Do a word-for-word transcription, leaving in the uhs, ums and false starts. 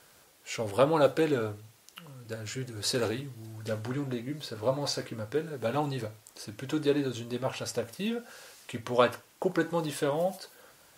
Je sens vraiment l'appel euh, d'un jus de céleri ou d'un bouillon de légumes, c'est vraiment ça qui m'appelle. Et ben là, on y va. C'est plutôt d'y aller dans une démarche instinctive qui pourra être complètement différente